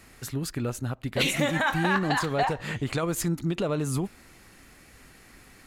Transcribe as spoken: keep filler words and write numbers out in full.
es losgelassen habe, die ganzen Ideen und so weiter. Ich glaube, es sind mittlerweile so